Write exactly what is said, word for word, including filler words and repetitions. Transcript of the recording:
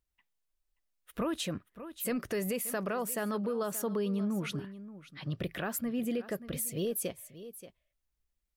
Впрочем, тем, кто здесь собрался, оно было особо и не нужно. Они прекрасно видели, как при свете